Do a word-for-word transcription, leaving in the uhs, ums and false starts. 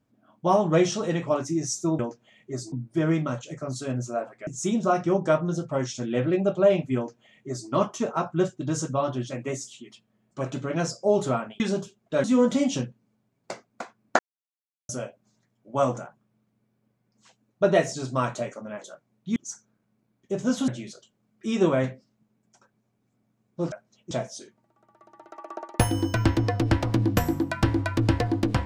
While racial inequality is still is very much a concern in South Africa, it seems like your government's approach to levelling the playing field is not to uplift the disadvantaged and destitute, but to bring us all to our knees. Use it, don't. It's your intention. So, well done. But that's just my take on the matter. Use. If this was, use it. Either way, we'll chat soon.